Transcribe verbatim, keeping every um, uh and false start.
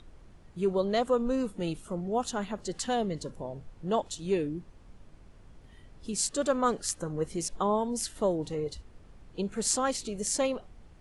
You will never move me from what I have determined upon, not you." He stood amongst them with his arms folded, in precisely the same